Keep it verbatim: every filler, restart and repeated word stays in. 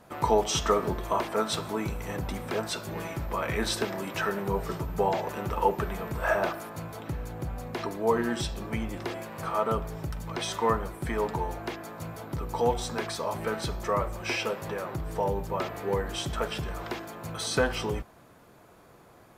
The Colts struggled offensively and defensively by instantly turning over the ball in the opening of the half. The Warriors immediately caught up by scoring a field goal. The Colts' next offensive drive was shut down, followed by a Warriors touchdown. Essentially,